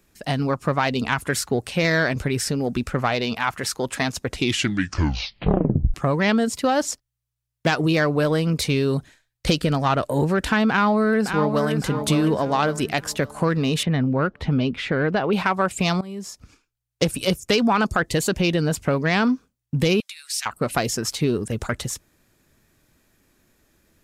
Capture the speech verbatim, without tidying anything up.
and we're providing after-school care, and pretty soon we'll be providing after-school transportation because program is to us, that we are willing to take in a lot of overtime hours. hours we're willing to we're do willing to a lot of the extra coordination and work to make sure that we have our families. If if they want to participate in this program, they do sacrifices too. They participate.